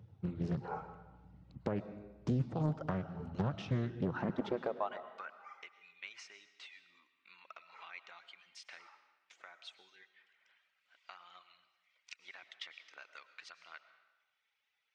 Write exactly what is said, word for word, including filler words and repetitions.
By default, I'm not sure. You'll have to check up on it, but it may save to a My Documents type Fraps folder. Um, you'd have to check into that though, because I'm not